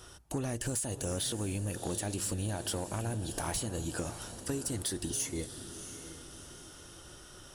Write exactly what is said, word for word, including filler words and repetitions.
布赖特塞德是位于美国加利福尼亚州阿拉米达县的一个非建制地区。